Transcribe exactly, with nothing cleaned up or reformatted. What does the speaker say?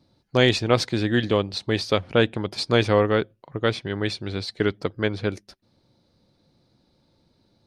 Naisi on raske isegi üldjoontes mõista, rääkimatest naise orga- orgasmi mõistmisest, kirjutab Men's Health.